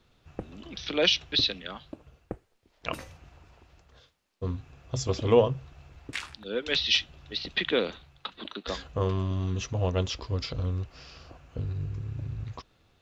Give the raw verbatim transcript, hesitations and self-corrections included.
Vielleicht ein bisschen, ja. Ja. Um, hast du was verloren? Nö, mir ist die, mir ist die Picke kaputt gegangen. Um, ich mach mal ganz kurz ein... ein